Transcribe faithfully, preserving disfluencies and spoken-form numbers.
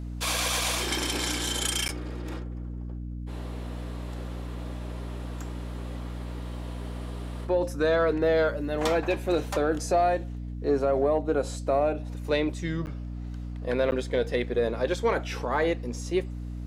Bolts there and there, and then what I did for the third side is I welded a stud, the flame tube, and then I'm just going to tape it in. I just want to try it and see if